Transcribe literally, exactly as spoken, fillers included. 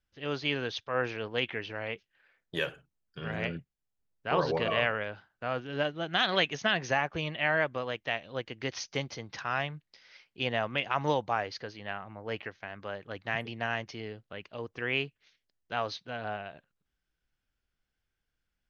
It was either the Spurs or the Lakers, right? Yeah. Right. Mm-hmm. That was a good era. That was that, not like it's not exactly an era, but like that, like a good stint in time. You know, I'm a little biased because you know I'm a Laker fan, but like ninety-nine to like oh three, that was uh